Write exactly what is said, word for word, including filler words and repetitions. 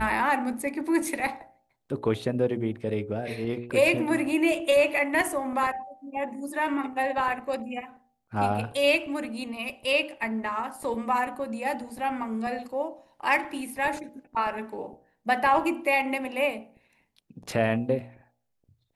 हाँ यार, मुझसे क्यों पूछ रहा है? तो क्वेश्चन तो रिपीट कर एक बार, एक एक क्वेश्चन। मुर्गी ने एक अंडा सोमवार को दिया, दूसरा मंगलवार को दिया। ठीक है, हाँ। एक मुर्गी ने एक अंडा सोमवार को दिया, दूसरा मंगल को, और तीसरा शुक्रवार को। बताओ कितने अंडे मिले? छह अंडे।